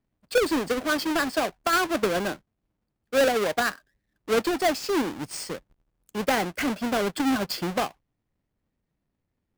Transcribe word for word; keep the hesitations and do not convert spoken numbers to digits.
就是你这个花心大少巴不得呢。为了我爸，我就再信你一次，一旦探听到了重要情报，